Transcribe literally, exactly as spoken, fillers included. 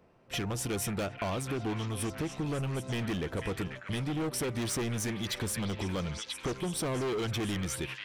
Hapşırma sırasında ağız ve burnunuzu tek kullanımlık mendille kapatın. Mendil yoksa dirseğinizin iç kısmını kullanın. Toplum sağlığı önceliğimizdir.